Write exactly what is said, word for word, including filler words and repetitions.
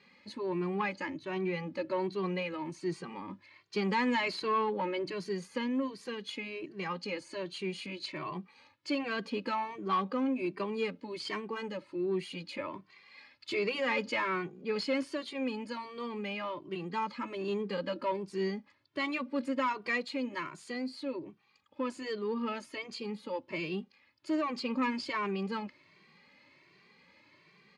我们外展专员的工作内容是什么？简单来说，我们就是深入社区，了解社区需求，进而提供劳工与工业部相关的服务需求。举例来讲，有些社区民众若没有领到他们应得的工资，但又不知道该去哪申诉，或是如何申请索赔，这种情况下，民众